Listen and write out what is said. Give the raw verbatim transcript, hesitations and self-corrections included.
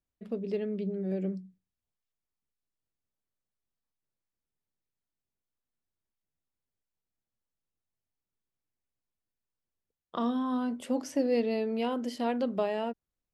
yapabilirim bilmiyorum. Aa, çok severim. Ya dışarıda bayağı